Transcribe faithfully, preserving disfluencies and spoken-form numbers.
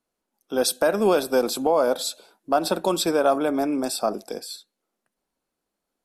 Les pèrdues dels bòers van ser considerablement més altes.